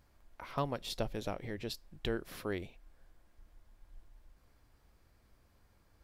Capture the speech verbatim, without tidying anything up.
how much stuff is out here just dirt free.